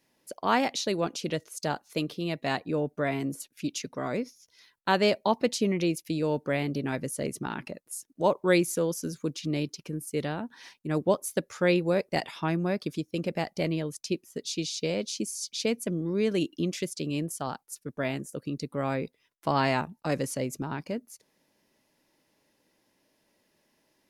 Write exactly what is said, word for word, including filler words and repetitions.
I actually want you to start thinking about your brand's future growth. Are there opportunities for your brand in overseas markets? What resources would you need to consider? You know, what's the pre-work, that homework? If you think about Danielle's tips that she's shared, she's shared some really interesting insights for brands looking to grow via overseas markets.